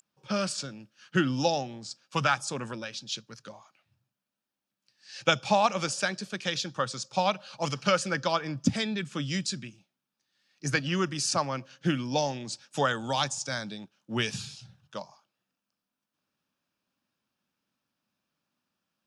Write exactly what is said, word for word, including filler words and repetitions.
person who longs for that sort of relationship with God. That part of the sanctification process, part of the person that God intended for you to be, is that you would be someone who longs for a right standing with God.